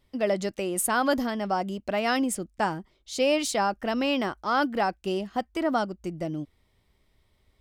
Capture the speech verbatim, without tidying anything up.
ಗಳ ಜೊತೆ ಸಾವಧಾನವಾಗಿ ಪ್ರಯಾಣಿಸುತ್ತಾ ಶೇರ್ ಷಾ ಕ್ರಮೇಣ ಆಗ್ರಾಕ್ಕೆ ಹತ್ತಿರವಾಗುತ್ತಿದ್ದನು.